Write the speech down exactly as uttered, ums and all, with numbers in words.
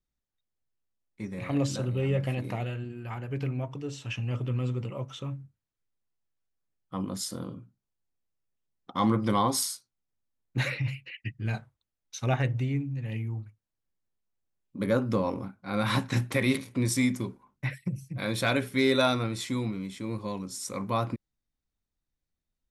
ايه الحملة ده؟ لا يا الصليبية عم، في كانت على ايه؟ ال... على بيت المقدس عشان ياخدوا المسجد الأقصى. عمرو الس- عمرو بن العاص. لا، صلاح الدين الأيوبي. بجد والله انا حتى التاريخ نسيته. انا مش عارف في ايه، لا انا مش يومي مش يومي خالص. أربعة